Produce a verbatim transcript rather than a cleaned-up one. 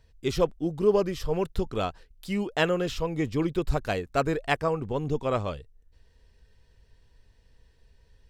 এসব উগ্রবাদী সমর্থকরা কিউঅ্যাননের সঙ্গে জড়িত থাকায় তাদের অ্যাকাউন্ট বন্ধ করা হয়